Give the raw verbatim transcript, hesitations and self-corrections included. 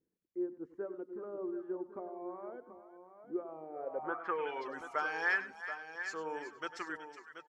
If the seven of clubs is your card, you are the mental refined. So mental, re